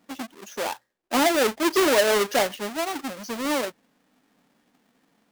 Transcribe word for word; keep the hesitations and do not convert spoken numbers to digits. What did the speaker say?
继续读出来。然后我估计我有转学生的可能性，因为我